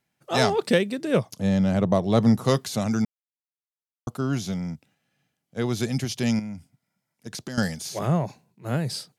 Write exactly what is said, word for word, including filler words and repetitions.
Yeah. Oh, okay, good deal. And I had about eleven cooks, one hundred workers, and it was an interesting experience. Wow, nice.